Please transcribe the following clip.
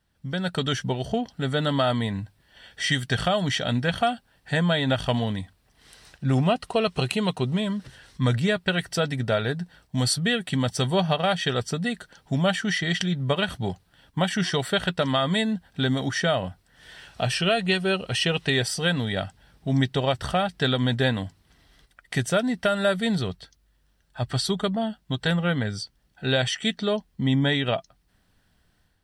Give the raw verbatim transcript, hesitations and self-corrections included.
בין הקדוש ברוך הוא לבין המאמין. שבטך ומשענתך המה ינחמוני. לעומת כל הפרקים הקודמים, מגיע פרק צדיק ד' ומסביר כי מצבו הרע של הצדיק הוא משהו שיש להתברך בו, משהו שהופך את המאמין למאושר. אשרי הגבר אשר תייסרנו יה, ומתורתך תלמדנו. כיצד ניתן להבין זאת? הפסוק הבא נותן רמז, להשקיט לו ממי רע.